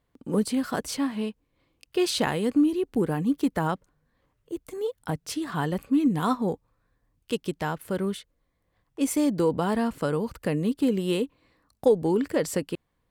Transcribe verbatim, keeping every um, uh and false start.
مجھے خدشہ ہے کہ شاید میری پرانی کتاب اتنی اچھی حالت میں نہ ہو کہ کتاب فروش اسے دوبارہ فروخت کرنے کے لیے قبول کر سکے۔